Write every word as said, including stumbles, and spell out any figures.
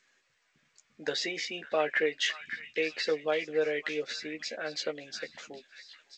The C C partridge takes a wide variety of seeds and some insect food.